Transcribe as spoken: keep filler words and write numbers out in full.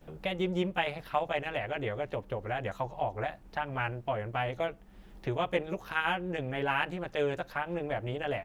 แค่ยิ้มยิ้มไปให้เขาไปนั่นแหละก็เดี๋ยวก็จบจบแล้วเดี๋ยวเขาก็ออกแล้วช่างมันปล่อยมันไปก็ถือว่าเป็นลูกค้าหนึ่งในร้านที่มาเจอสักครั้งหนึ่งแบบนี้นั่นแหละ